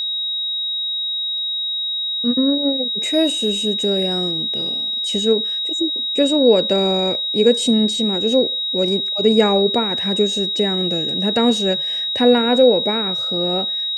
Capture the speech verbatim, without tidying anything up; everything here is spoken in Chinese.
嗯，确实是这样的。其实就是就是我的一个亲戚嘛，就是我一我的幺爸，他就是这样的人。他当时他拉着我爸和